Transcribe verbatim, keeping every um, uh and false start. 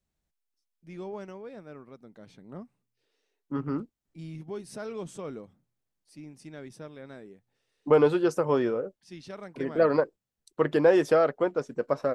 digo, bueno, voy a andar un rato en kayak, ¿no? Ujú. Y voy, salgo solo, sin, sin avisarle a nadie. Bueno, eso ya está jodido, ¿eh? Sí, ya arranqué Porque mal. claro, na- porque nadie se va a dar cuenta si te pasa